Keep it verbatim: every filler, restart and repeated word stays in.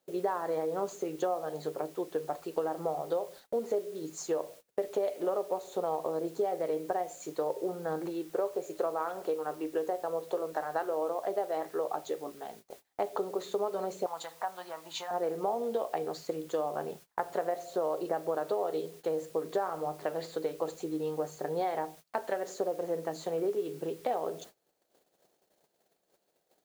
di dare ai nostri giovani, soprattutto in particolar modo, un servizio, perché loro possono richiedere in prestito un libro che si trova anche in una biblioteca molto lontana da loro ed averlo agevolmente. Ecco, in questo modo noi stiamo cercando di avvicinare il mondo ai nostri giovani attraverso i laboratori che svolgiamo, attraverso dei corsi di lingua straniera, attraverso le presentazioni dei libri e oggi